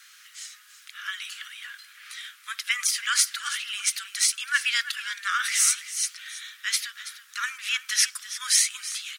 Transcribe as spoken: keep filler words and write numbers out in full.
Halleluja. Und wenn du das durchliest und das immer wieder drüber nachsinnst, weißt du, dann wird das groß in dir.